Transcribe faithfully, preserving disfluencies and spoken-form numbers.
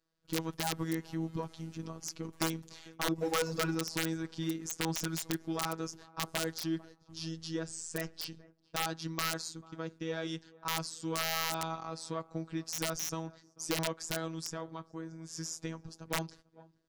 que eu vou até abrir aqui o bloquinho de notas que eu tenho. Algumas atualizações aqui estão sendo especuladas a partir de dia sete, tá, de março, que vai ter aí a sua, a sua concretização, se a Rockstar anunciar alguma coisa nesses tempos, tá bom?